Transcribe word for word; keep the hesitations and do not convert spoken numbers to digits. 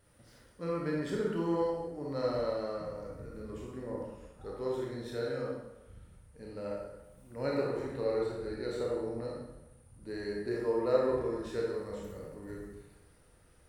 Bueno, en Venezuela tuvo una, en los últimos catorce, quince años, en la noventa por ciento a veces te diría salvo una, de desdoblar lo provincial y lo nacional, porque